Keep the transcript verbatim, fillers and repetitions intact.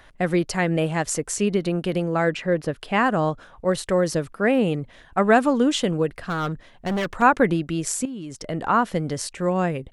Every time they have succeeded in getting large herds of cattle or stores of grain, a revolution would come and their property be seized and often destroyed.